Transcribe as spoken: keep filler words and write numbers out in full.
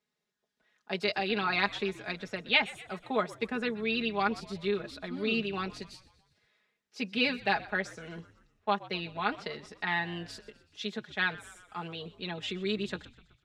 I did I you know, I actually s I just said, "Yes, of course," because I really wanted to do it. I Hmm. really wanted to give that person what they wanted, and she took a chance on me, you know, she really took